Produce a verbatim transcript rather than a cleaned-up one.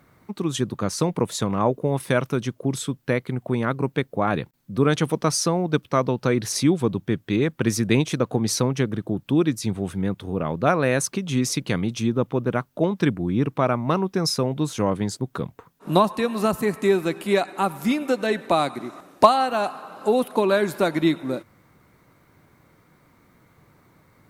Centros de Educação Profissional com oferta de curso técnico em agropecuária. Durante a votação, o deputado Altair Silva, do P P, presidente da Comissão de Agricultura e Desenvolvimento Rural da Alesc, disse que a medida poderá contribuir para a manutenção dos jovens no campo. Nós temos a certeza que a, a vinda da IPAGRE para os colégios agrícolas